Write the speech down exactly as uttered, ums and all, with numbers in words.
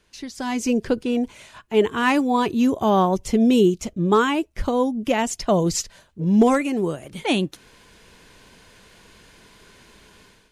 exercising, cooking, and I want you all to meet my co-guest host, Morgan Wood. Thank you.